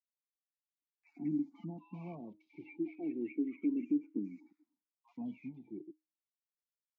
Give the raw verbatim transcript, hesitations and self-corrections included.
And it's not love to see others in from a distance, like you do.